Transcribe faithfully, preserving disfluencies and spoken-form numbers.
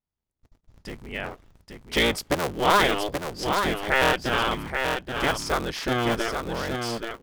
Dig me out. Dig me Jay, out. It's been a while. It's been a while since we've had, um, had um, guests on the show that, on the show that